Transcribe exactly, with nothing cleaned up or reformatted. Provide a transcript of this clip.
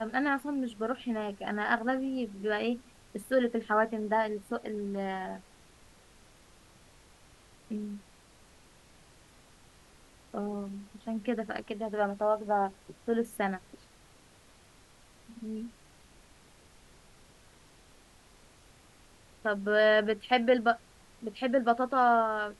انا اصلا مش بروح هناك، انا اغلبي بيبقى ايه، السوق اللي في الحواتم ده، السوق ال مم. اه عشان كده فاكيد هتبقى متواجده طول السنه. مم. طب آه، بتحب الب... بتحب البطاطا